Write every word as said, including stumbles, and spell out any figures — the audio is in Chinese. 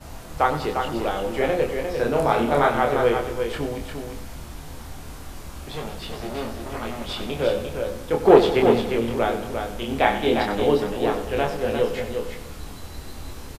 彰显出来。我觉得那个神农法一慢慢它就会出出，不像你其实你大预期，你可能你可能就过几天过几天突然突然灵感变强或怎么样，我觉得那是个很有趣很有趣。